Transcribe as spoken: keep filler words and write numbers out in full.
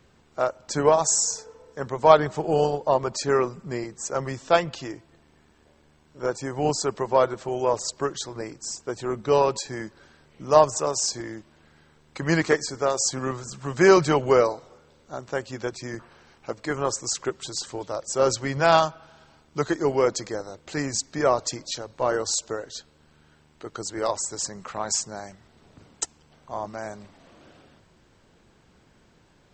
uh, to us in providing for all our material needs. And we thank you that you've also provided for all our spiritual needs, that you're a God who loves us, who communicates with us, who re- revealed your will. And thank you that you have given us the scriptures for that. So as we now look at your word together, please be our teacher by your Spirit, because we ask this in Christ's name. Amen.